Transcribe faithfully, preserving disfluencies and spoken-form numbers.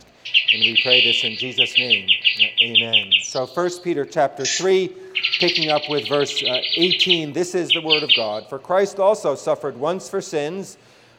And we pray this in Jesus' name. Amen. So First Peter chapter three, picking up with verse uh, eighteen, this is the word of God. For Christ also suffered once for sins,